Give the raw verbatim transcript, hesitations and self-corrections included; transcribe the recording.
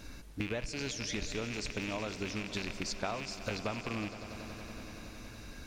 Diverses associacions espanyoles de jutges i fiscals es van pronunciar